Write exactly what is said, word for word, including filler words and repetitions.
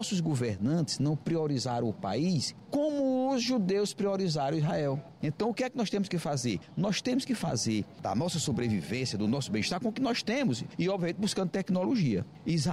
nossos governantes não priorizaram o país como os judeus priorizaram Israel. Então, o que é que nós temos que fazer? Nós temos que fazer da nossa sobrevivência, do nosso bem-estar, com o que nós temos e, obviamente, buscando tecnologia. Israel